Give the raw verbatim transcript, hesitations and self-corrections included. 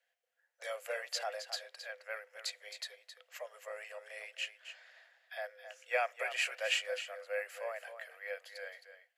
They are very talented and very motivated from a very young age. And yeah, I'm pretty sure that she has done very far in her career today.